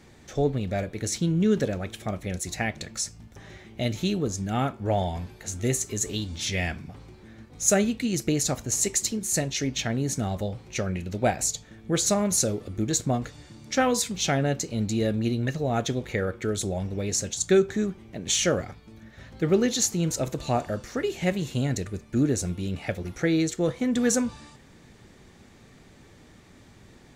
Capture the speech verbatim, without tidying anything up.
told me about it because he knew that I liked Final Fantasy Tactics. And he was not wrong, because this is a gem. Saiyuki is based off the sixteenth century Chinese novel Journey to the West, where Sanso, a Buddhist monk, travels from China to India, meeting mythological characters along the way such as Goku and Ashura. The religious themes of the plot are pretty heavy-handed, with Buddhism being heavily praised, while Hinduism